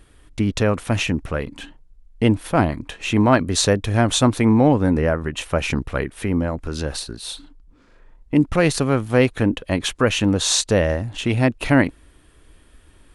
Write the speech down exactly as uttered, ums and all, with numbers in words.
detailed fashion plate. In fact, she might be said to have something more than the average fashion plate female possesses. In place of a vacant, expressionless stare, she had character.